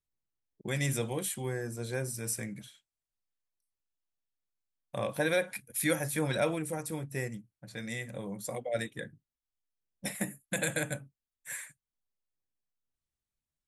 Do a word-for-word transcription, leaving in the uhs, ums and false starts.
ويني ذا بوش وذا جاز سينجر. اه خلي بالك، في واحد فيهم الاول وفي واحد فيهم التاني، عشان ايه او صعب عليك يعني.